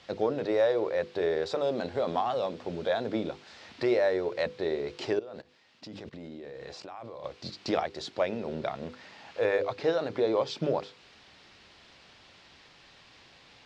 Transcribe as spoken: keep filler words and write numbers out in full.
af grundene, det er jo, at øh, sådan noget, man hører meget om på moderne biler, det er jo, at øh, kæderne de kan blive øh, slappe og direkte springe nogle gange. Øh, og kæderne bliver jo også smurt.